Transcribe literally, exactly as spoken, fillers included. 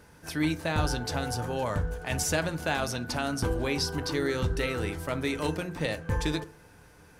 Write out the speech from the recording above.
three thousand tons of ore and seven thousand tons of waste material daily from the open pit to the